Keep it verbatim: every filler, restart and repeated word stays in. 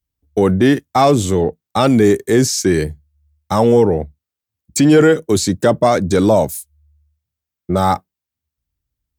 ụdị azụ a na-ese anwụrụ tinyere osikapa jollof na